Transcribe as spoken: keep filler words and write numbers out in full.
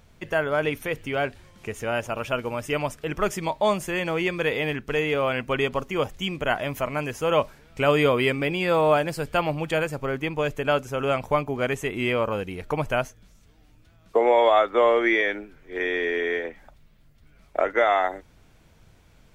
Metal Valley Festival, que se va a desarrollar, como decíamos, el próximo once de noviembre en el predio, en el Polideportivo Stimpra, en Fernández Oro. Claudio, bienvenido a En Eso Estamos, muchas gracias por el tiempo. De este lado te saludan Juan Cucarese y Diego Rodríguez. ¿Cómo estás? ¿Cómo va? ¿Todo bien? Eh, acá,